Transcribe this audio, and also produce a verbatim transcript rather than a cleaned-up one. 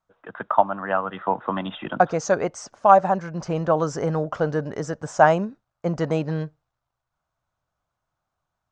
it's a common reality for, for many students. Okay, so it's five hundred ten dollars in Auckland, and is it the same in Dunedin?